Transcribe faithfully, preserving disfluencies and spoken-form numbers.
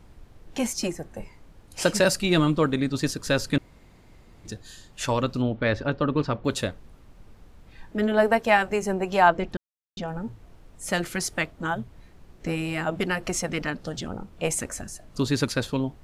किस चीज़ उत्ते सक्सैस की है मैम तुहाडे लई तुसीं सक्सैस कि शौहरत नूं पैसे तुहाडे कोल सब कुछ है मैनूं लगदा कि आपदी जिंदगी आपदे जीना सैल्फ रिस्पैक्ट नाल ते बिना किसी दे डर तो जीना ये सक्सैस है तुसीं सक्सैसफुल हो